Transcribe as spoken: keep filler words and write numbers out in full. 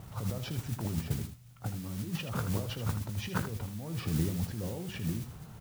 חדש של סיפורים שלי. אני מאמין שהחברה שלכם תמשיך להיות המול שלי, המוציא לאור שלי,